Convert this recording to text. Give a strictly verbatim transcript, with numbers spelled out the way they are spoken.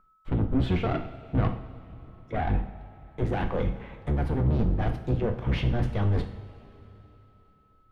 Mister Sharp? No. Yeah, exactly. And that's what I mean. That's you're pushing us down this